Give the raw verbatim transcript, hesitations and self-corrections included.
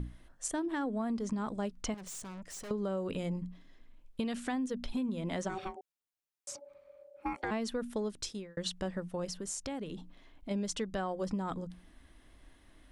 Somehow one does not like to have sunk so low in, in a friend's opinion as I have. Her eyes were full of tears, but her voice was steady, and Mister Bell was not looking.